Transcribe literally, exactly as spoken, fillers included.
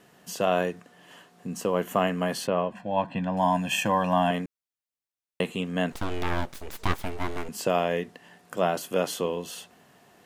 side, and so I find myself walking along the shoreline, making mental notes and stuffing them inside glass vessels,